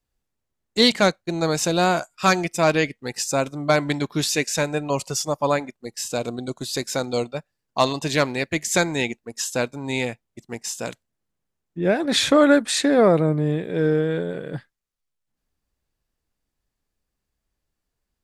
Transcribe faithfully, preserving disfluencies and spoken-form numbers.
İlk hakkında mesela hangi tarihe gitmek isterdim? Ben bin dokuz yüz seksenlerin ortasına falan gitmek isterdim. bin dokuz yüz seksen dörde. Anlatacağım niye. Peki sen niye gitmek isterdin? Niye gitmek isterdin? Yani şöyle bir şey var hani